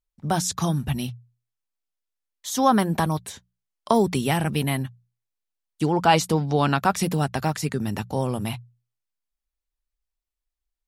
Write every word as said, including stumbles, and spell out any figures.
Bus Company. Suomentanut Outi Järvinen. Julkaistu vuonna kaksituhattakaksikymmentäkolme.